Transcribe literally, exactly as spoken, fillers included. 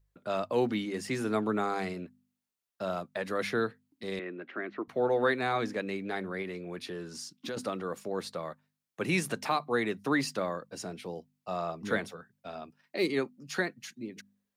uh, Obi is he's the number nine uh, edge rusher in the transfer portal right now. He's got an eighty-nine rating, which is just under a four star. But he's the top rated three star essential um, yeah. transfer. Um, and, you know, tra- tra- you know,